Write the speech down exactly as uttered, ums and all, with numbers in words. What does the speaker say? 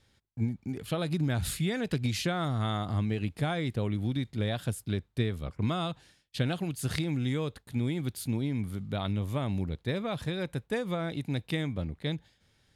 אפשר להגיד, מאפיין את הגישה האמריקאית, ההוליוודית, ליחס לטבע. כלומר, שאנחנו צריכים להיות כנועים וצנועים ובענווה מול הטבע, אחרת הטבע יתנקם בנו, כן?